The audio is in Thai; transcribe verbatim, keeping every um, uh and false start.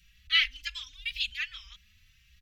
อ่ะมึงจะบอกมึงไม่ผิดงั้นเหรอ